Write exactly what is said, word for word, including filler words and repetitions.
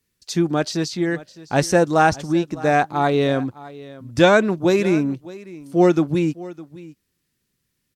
too much this year. I said last week that I am done waiting for the week